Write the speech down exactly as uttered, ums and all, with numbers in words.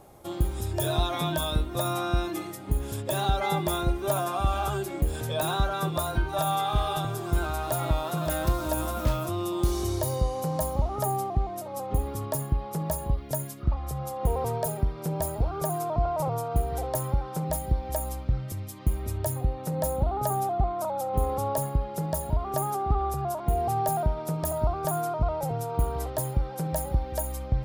يا رمضان يا رمضان يا رمضان.